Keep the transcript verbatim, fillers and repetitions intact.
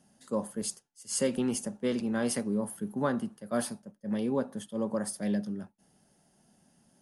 ohvrist, sest see kinnistab veelgi naise kui ohvri kuvandit ja kasvatab tema jõuetust olukorrast välja tulla.